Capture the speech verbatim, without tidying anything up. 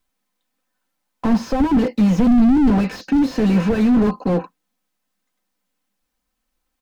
Ensemble, ils éliminent ou expulsent les voyous locaux.